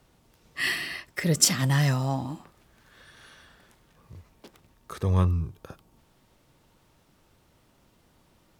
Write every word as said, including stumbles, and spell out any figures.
그렇지 않아요. 그동안